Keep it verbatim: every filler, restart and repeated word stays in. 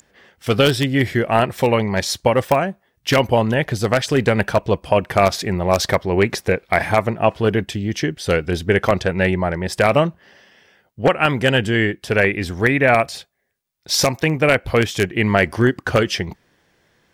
For those of you who aren't following my Spotify, jump on there because I've actually done a couple of podcasts in the last couple of weeks that I haven't uploaded to YouTube. So there's a bit of content there you might have missed out on. What I'm going to do today is read out something that I posted in my group coaching.